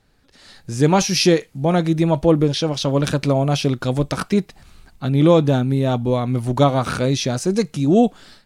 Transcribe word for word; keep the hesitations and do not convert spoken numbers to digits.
זה משהו שבוא נגיד אם הפועל באר שבע עכשיו הולכת לעונה של קרבות תחתית, אני לא יודע מי יהיה בו המבוגר האחראי שיעשה את זה, כי הוא